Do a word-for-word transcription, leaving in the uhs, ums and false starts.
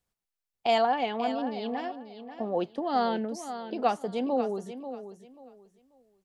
Ela é uma menina com oito anos, que gosta de música.